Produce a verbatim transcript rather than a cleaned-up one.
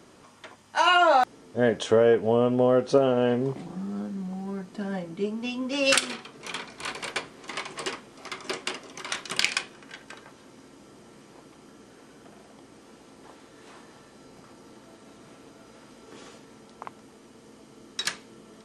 Oh! Alright, try it one more time. One more time. Ding, ding, ding.